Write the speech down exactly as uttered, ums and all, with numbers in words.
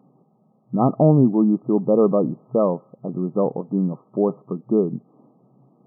Not only will you feel better about yourself as a result of being a force for good,